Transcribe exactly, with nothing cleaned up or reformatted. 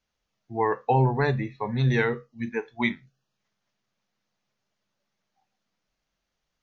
were already familiar with that wind.